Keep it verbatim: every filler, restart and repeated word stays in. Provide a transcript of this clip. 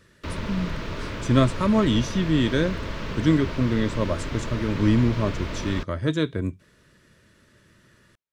지난 삼월 이십이일에 대중교통 등에서 마스크 착용 의무화 조치가 해제된